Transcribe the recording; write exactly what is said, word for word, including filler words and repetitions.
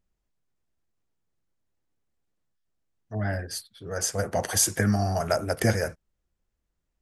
Ouais, c'est ouais, c'est vrai. Bon, après, c'est tellement, la, la Terre est